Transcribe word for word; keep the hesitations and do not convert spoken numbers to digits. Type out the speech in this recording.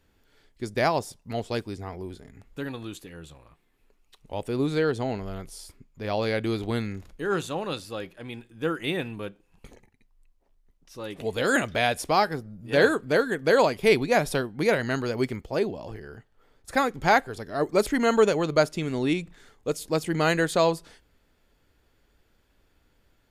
Because Dallas most likely is not losing. They're going to lose to Arizona. Well, if they lose to Arizona, then it's they all they got to do is win. Arizona's like, I mean, they're in, but it's like, well, they're in a bad spot because yeah. they're they're they're like, hey, we got to start. We got to remember that we can play well here. It's kind of like the Packers. Like, our, let's remember that we're the best team in the league. Let's let's remind ourselves.